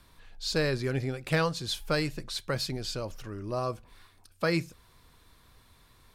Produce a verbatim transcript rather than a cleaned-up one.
says the only thing that counts is faith expressing itself through love. Faith